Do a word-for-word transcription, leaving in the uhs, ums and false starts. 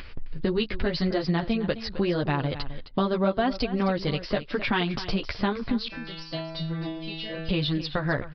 The weak person does nothing but squeal about it, while the robust ignores it except for trying to take some constructive steps to prevent future occasions for hurt.